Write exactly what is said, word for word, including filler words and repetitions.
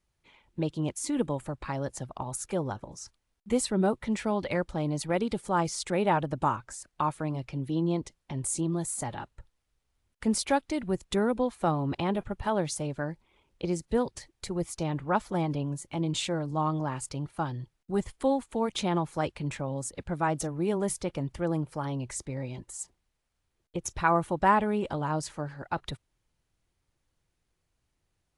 making it suitable for pilots of all skill levels. This remote-controlled airplane is ready to fly straight out of the box, offering a convenient and seamless setup. Constructed with durable foam and a propeller saver, it is built to withstand rough landings and ensure long-lasting fun. With full four-channel flight controls, it provides a realistic and thrilling flying experience. Its powerful battery allows for her up to